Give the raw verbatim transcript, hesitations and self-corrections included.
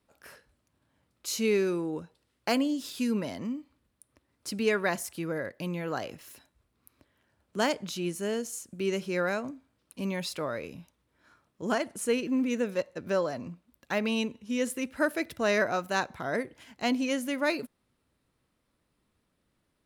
to any human to be a rescuer in your life. Let Jesus be the hero in your story. Let Satan be the vi- villain. I mean, he is the perfect player of that part, and he is the right